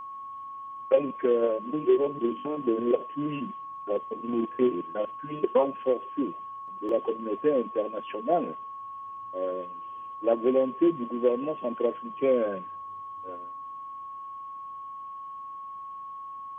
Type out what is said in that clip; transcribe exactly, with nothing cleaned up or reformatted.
Donc, euh, nous avons besoin de l'appui de la communauté, l'appui renforcé de la communauté internationale. Euh, la volonté du gouvernement centrafricain euh,